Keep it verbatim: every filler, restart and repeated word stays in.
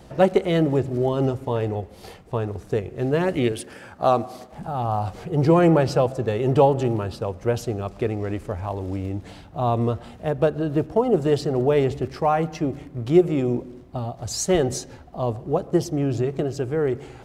I'd like to end with one final, final thing, and that is um, uh, enjoying myself today, indulging myself, dressing up, getting ready for Halloween. Um, but the, the point of this, in a way, is to try to give you uh, a sense of what this music, and it's a very